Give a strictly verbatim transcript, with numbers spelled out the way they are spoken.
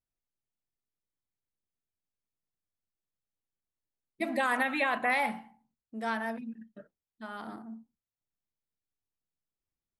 जब गाना भी आता है, गाना भी। हाँ।